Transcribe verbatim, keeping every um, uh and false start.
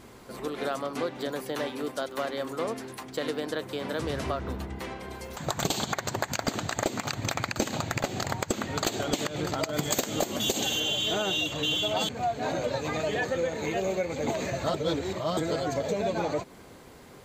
School గ్రామంలో Janasena youth ఆధ్వర్యంలో చలివేంద్ర కేంద్రం ఏర్పాటు.